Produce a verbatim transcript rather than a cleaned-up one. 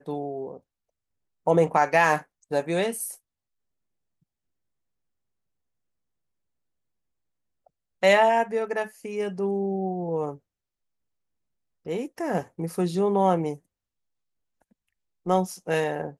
do Homem com H. Já viu esse? É a biografia do. Eita, me fugiu o nome. Não, é.